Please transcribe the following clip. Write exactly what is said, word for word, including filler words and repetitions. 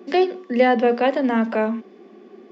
для адвоката на ока